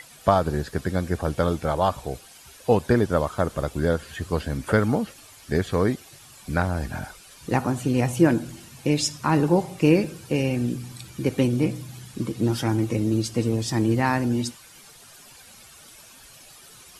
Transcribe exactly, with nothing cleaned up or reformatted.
padres que tengan que faltar al trabajo o teletrabajar para cuidar a sus hijos enfermos, de eso hoy nada de nada. La conciliación es algo que eh, depende de, no solamente del Ministerio de Sanidad, del Ministerio